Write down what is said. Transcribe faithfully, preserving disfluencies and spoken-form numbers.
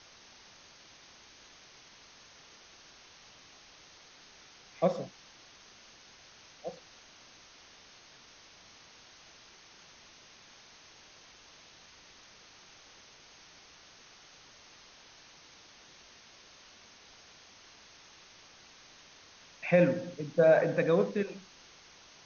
حصل. حصل. حلو. انت انت جاوبت ال...